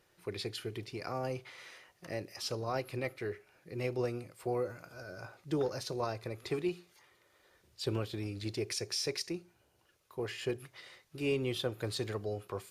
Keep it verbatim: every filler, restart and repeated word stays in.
for the six fifty Ti, an S L I connector enabling for uh, dual S L I connectivity, similar to the G T X six sixty. Of course, should gain you some considerable performance.